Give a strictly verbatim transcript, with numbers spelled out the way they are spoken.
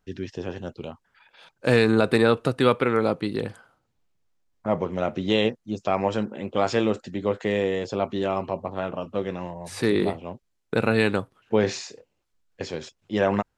si tuviste esa asignatura. Eh, la tenía adoptativa, pero no la pillé. Ah, pues me la pillé y estábamos en, en clase los típicos que se la pillaban para pasar el rato, que no, sin Sí, más, ¿no? de relleno. Pues eso es. Y era una